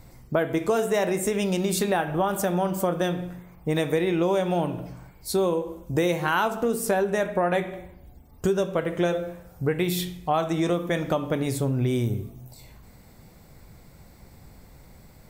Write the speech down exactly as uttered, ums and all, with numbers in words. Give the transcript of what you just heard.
but because they are receiving initially advance amount for them in a very low amount, so they have to sell their product to the particular British or the European companies only.